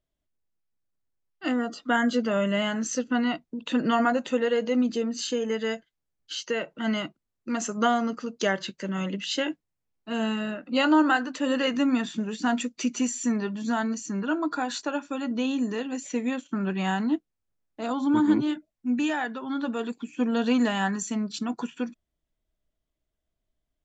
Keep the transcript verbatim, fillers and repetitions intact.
Evet, bence de öyle. Yani sırf hani tö- normalde tolere edemeyeceğimiz şeyleri işte hani mesela dağınıklık gerçekten öyle bir şey. Ee, Ya normalde tolere edemiyorsundur. Sen çok titizsindir, düzenlisindir ama karşı taraf öyle değildir ve seviyorsundur yani. E, o Hı zaman hı. hani bir yerde onu da böyle kusurlarıyla yani senin için o kusur